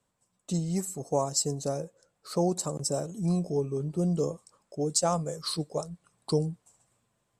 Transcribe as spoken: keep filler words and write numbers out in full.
第一幅画现在收藏在英国伦敦的国家美术馆中。